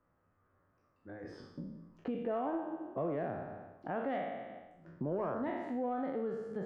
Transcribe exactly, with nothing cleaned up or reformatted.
Nice. Keep going? Oh, yeah. Okay. More. The next one, it was the